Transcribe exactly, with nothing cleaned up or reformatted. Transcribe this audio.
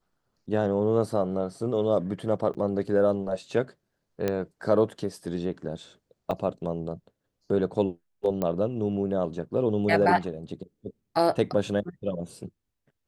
Yani onu nasıl anlarsın? Ona bütün apartmandakiler anlaşacak. Ee, karot kestirecekler apartmandan. Böyle kolonlardan numune alacaklar. O Ya numuneler ben incelenecek. a- Tek başına yaptıramazsın.